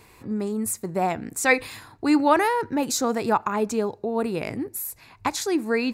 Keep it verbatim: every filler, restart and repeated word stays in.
means for them. So we want to make sure that your ideal audience actually reads